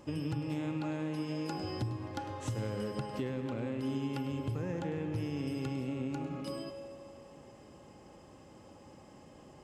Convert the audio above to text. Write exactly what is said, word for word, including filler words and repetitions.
पुण्यमयी सत्यमयी परमे।